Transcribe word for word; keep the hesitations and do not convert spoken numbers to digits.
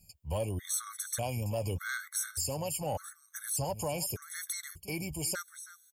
buttery, Italian leather, so much more. It's all priced at eighty percent